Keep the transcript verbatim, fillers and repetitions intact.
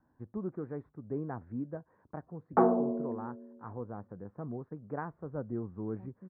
de tudo que eu já estudei na vida para conseguir controlar a rosácea dessa moça. E graças a Deus hoje